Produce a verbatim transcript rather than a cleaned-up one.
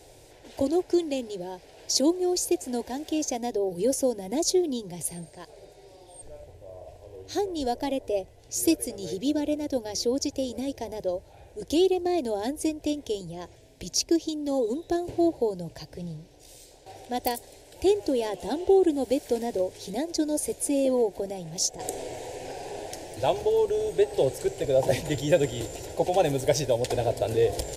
この訓練には商業施設の関係者などおよそななじゅうにんが参加。班に分かれて施設にひび割れなどが生じていないかなど、受け入れ前の安全点検や備蓄品の運搬方法の確認、またテントや段ボールのベッドなど避難所の設営を行いました。段ボールベッドを作ってくださいって聞いたとき、ここまで難しいとは思ってなかったんで、